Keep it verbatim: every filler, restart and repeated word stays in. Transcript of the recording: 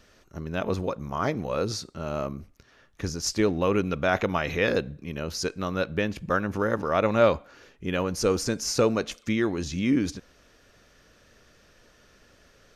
I mean, that was what mine was, um, because it's still loaded in the back of my head, you know, sitting on that bench burning forever. I don't know, you know, and so since so much fear was used,